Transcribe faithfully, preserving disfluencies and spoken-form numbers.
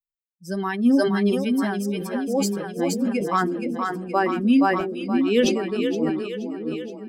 Заманил, заманил, заманил, остров, на юге Англии, Барри, побережье,